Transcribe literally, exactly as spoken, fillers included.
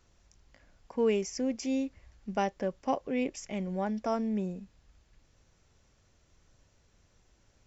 Kuih Suji Butter Pork Ribs and Wonton Mee